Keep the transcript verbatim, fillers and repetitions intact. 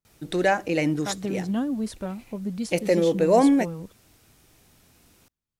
cultura y la industria. Este nuevo pregón